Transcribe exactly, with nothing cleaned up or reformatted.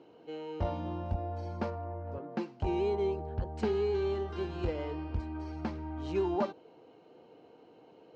From beginning until the end, you are